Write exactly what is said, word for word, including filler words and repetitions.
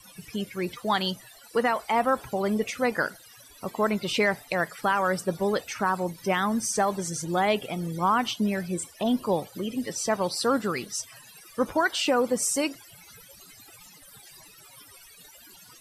the P three twenty without ever pulling the trigger. According to Sheriff Eric Flowers, the bullet traveled down Seldis' leg and lodged near his ankle, leading to several surgeries. Reports show the SIG